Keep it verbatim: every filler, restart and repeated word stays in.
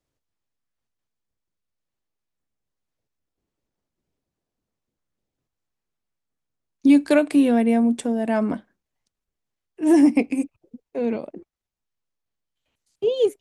Yo creo que llevaría mucho drama. Pero sí,